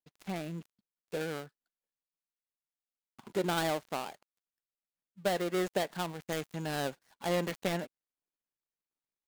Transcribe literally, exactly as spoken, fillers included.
to change their denial thought. But it is that conversation of, I understand